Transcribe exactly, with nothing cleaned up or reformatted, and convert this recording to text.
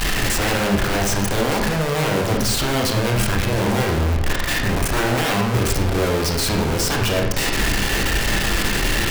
So I'm creating the walking away that the stories are in fact all alone. And for now, if the world is a suitable subject,